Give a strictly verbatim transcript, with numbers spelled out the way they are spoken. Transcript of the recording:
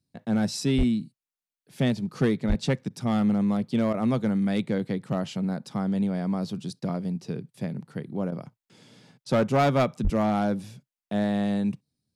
and I see Phantom Creek, and I check the time, and I'm like, you know what? I'm not going to make OK Crush on that time anyway. I might as well just dive into Phantom Creek, whatever. So I drive up the drive, and